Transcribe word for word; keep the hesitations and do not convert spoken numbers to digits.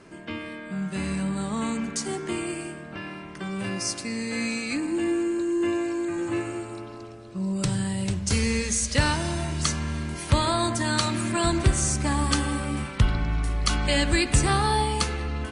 They long to be close to you. Why do stars fall down from the sky every time